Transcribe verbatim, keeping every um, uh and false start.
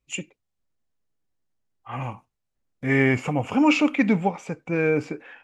Suite. Ah. Et ça m'a vraiment choqué de voir cette, euh, ce-